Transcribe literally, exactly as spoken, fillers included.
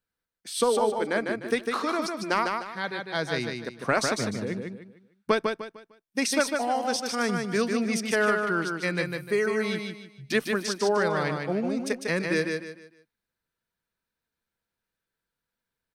so, so open-ended. They could have not had it as a depressing ending, but, but they spent all this time building these characters in a very different storyline, only to end it